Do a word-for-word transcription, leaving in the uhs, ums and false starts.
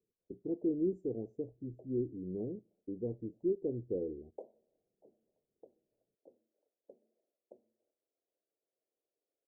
Les contenus seront certifiés ou non, identifiés comme tels.